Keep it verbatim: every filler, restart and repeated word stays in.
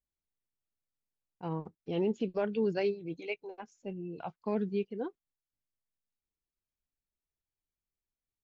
اه يعني انتي برضو زي بيجيلك نفس الافكار دي كده؟